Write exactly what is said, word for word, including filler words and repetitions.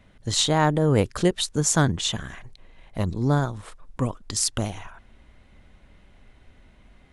The shadow eclipsed the sunshine, and love brought despair.